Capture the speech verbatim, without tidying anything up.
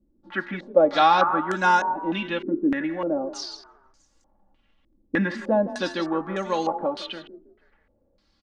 masterpiece by God, but you're not any different than anyone else, in the sense that there will be a roller coaster.